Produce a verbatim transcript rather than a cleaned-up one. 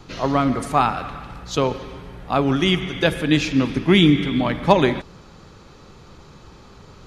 around a fad. So I will leave the definition of the green to my colleagues.